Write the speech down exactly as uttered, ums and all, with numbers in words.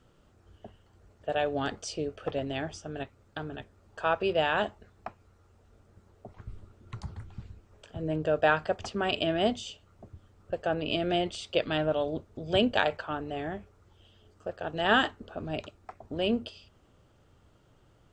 that I want to put in there. So I'm going to I'm going to copy that and then go back up to my image, click on the image, get my little link icon there, click on that, put my link